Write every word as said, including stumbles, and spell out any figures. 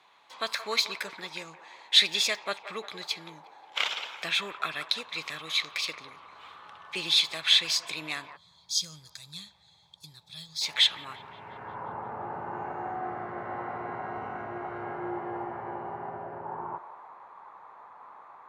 Подхвостников надел, шестьдесят подпруг натянул. Тажур араки приторочил к седлу. Пересчитав шесть стремян, сел на коня и направился к шаману.